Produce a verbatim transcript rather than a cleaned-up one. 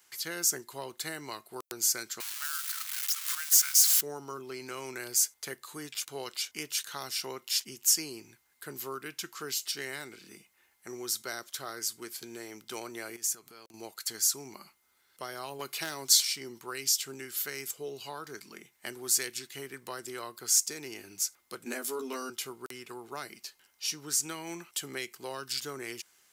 Cortez and Cuauhtemoc were in Central America. The princess, formerly known as Tecuichpoch-Ichcachochitzin, converted to Christianity and was baptized with the name Doña Isabel Moctezuma. By all accounts, she embraced her new faith wholeheartedly and was educated by the Augustinians, but never learned to read or write. She was known to make large donations